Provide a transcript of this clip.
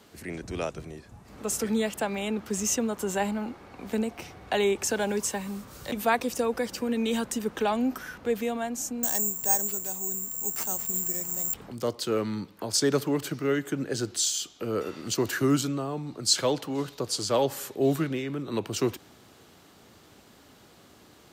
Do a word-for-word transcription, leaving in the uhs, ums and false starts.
vrienden toelaat of niet. Dat is toch niet echt aan mij in de positie om dat te zeggen, vind ik. Allee, ik zou dat nooit zeggen. Vaak heeft dat ook echt gewoon een negatieve klank bij veel mensen. En daarom zou ik dat gewoon ook zelf niet gebruiken, denk ik. Omdat um, als zij dat woord gebruiken, is het uh, een soort geuzennaam, een scheldwoord dat ze zelf overnemen en op een soort